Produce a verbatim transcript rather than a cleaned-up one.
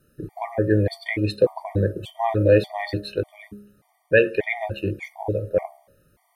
kolmekümnest riigist Stockholmi, kus maailma esmaesindutusele tuli väike linnasid Škoda.